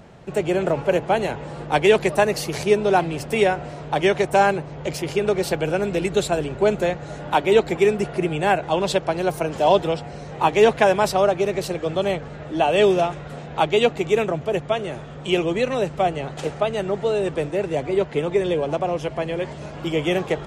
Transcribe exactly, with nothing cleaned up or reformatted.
Quieren romper España, aquellos que están exigiendo la amnistía, aquellos que están exigiendo que se perdonen delitos a delincuentes, aquellos que quieren discriminar a unos españoles frente a otros, aquellos que además ahora quieren que se le condone la deuda, aquellos que quieren romper España. Y el gobierno de España, España no puede depender de aquellos que no quieren la igualdad para los españoles y que quieren que